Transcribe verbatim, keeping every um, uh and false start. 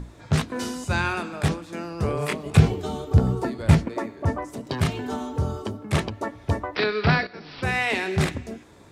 Sound of the ocean roll. You better believe it. It's like the sand